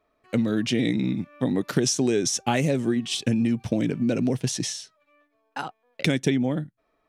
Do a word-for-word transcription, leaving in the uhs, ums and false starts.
emerging from a chrysalis. I have reached a new point of metamorphosis. Oh. Can I tell you more?